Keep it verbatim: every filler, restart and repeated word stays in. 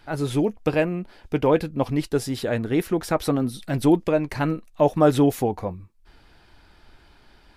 Also Sodbrennen bedeutet noch nicht, dass ich einen Reflux habe, sondern ein Sodbrennen kann auch mal so vorkommen.